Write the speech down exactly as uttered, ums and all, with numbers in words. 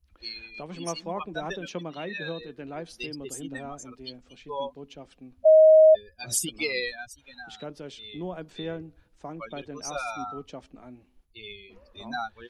Darf ich mal fragen, wer hat denn schon mal reingehört in den Livestream oder hinterher in die verschiedenen Botschaften? Ich kann es euch nur empfehlen, fangt bei den ersten Botschaften an. Ja.